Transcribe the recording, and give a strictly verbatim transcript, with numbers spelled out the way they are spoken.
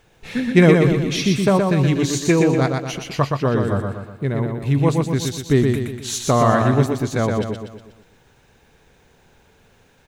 You know, you know she, she felt that he was still that tr truck driver. You know, he wasn't this big star. He wasn't this Elvis.